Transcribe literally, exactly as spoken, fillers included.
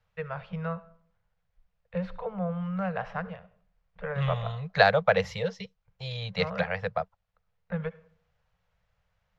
¿Te imagino? Es como una lasaña, pero de papa, Mm, claro, parecido, sí. Y es ¿no? claro, es de papa. En vez,